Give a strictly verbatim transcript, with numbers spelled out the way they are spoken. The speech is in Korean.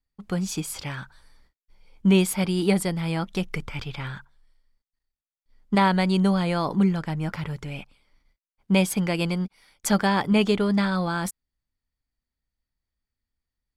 번 씻으라. 네 살이 여전하여 깨끗하리라. 나아만이 노하여 물러가며 가로되 내 생각에는 저가 내게로 나아와